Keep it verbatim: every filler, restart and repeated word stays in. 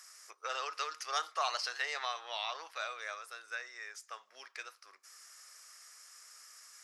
انا قلت قلت طرنطا علشان هي مع- معروفة قوي، يعني مثلا زي اسطنبول كده في تركيا.